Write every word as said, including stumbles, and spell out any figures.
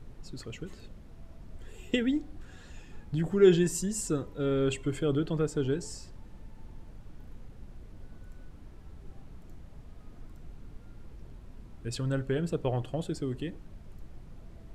Ce serait chouette. Et oui. Du coup là j'ai six, euh, je peux faire deux tentes à sagesse. Et si on a le P M ça part en transe et c'est ok.